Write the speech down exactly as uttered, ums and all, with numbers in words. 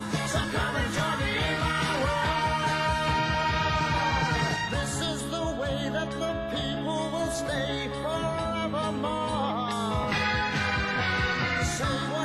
So come and join me in my world. This is the way that the people will stay forevermore.